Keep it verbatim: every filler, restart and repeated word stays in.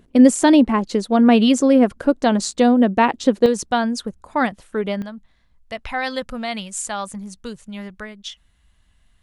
In the sunny patches, one might easily have cooked on a stone a batch of those buns with Corinth fruit in them that Paralipomenes sells in his booth near the bridge.